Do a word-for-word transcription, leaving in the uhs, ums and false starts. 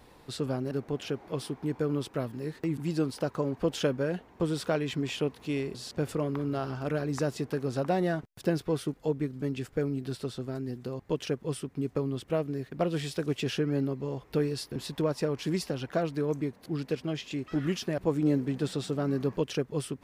Stosowane do potrzeb osób niepełnosprawnych i widząc taką potrzebę, pozyskaliśmy środki z PFRON-u na realizację tego zadania. W ten sposób obiekt będzie w pełni dostosowany do potrzeb osób niepełnosprawnych. Bardzo się z tego cieszymy, no bo to jest sytuacja oczywista, że każdy obiekt użyteczności publicznej powinien być dostosowany do potrzeb osób